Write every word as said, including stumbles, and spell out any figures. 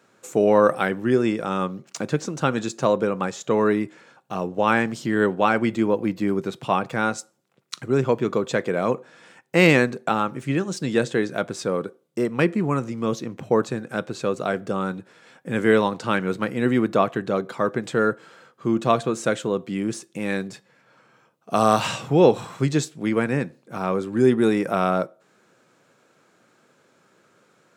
For I really, um, I took some time to just tell a bit of my story, uh, why I'm here, why we do what we do with this podcast. I really hope you'll go check it out. And um, if you didn't listen to yesterday's episode, it might be one of the most important episodes I've done in a very long time. It was my interview with Doctor Doug Carpenter, who talks about sexual abuse. And uh, whoa, we just, we went in. Uh, it was really, really... Uh,